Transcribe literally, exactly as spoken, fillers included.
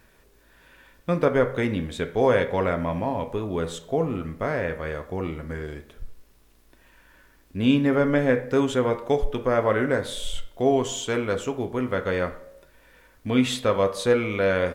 nõnda peab ka inimese poeg olema maapõues kolm päeva ja kolm ööd. Niineve mehed tõusevad kohtupäeval üles koos selle sugupõlvega ja mõistavad selle